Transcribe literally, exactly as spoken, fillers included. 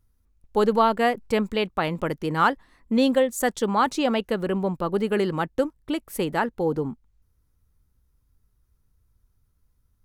பொதுவாக, டெம்ப்ளேட் பயன்படுத்தினால், நீங்கள் சற்று மாற்றியமைக்க விரும்பும் பகுதிகளில் மட்டும் கிளிக் செய்தால் போதும்.